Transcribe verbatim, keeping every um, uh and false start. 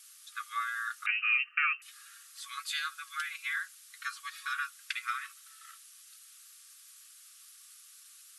the wire out. So once you have the wire here, because we fed it behind,